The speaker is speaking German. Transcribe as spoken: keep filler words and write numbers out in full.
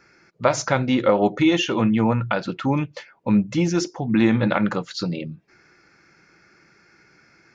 Was kann die Europäische Union also tun, um dieses Problem in Angriff zu nehmen?